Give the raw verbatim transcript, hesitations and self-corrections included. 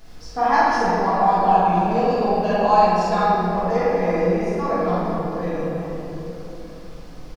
Perhaps the point might not be feeling, or that I am starting from their feeling is not a comfortable feeling.